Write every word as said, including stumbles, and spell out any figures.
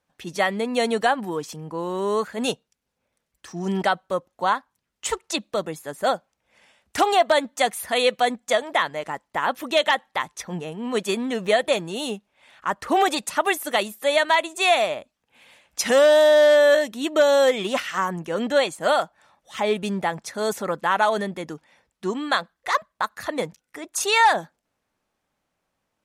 피지 않는 연유가 무엇인고 하니 둔가법과 축지법을 써서 동해 번쩍 서해 번쩍 남해 갔다 북에 갔다 총행무진 누벼대니 아 도무지 잡을 수가 있어야 말이지. 저기 멀리 함경도에서 활빈당 처소로 날아오는데도 눈만 깜빡하면 끝이야.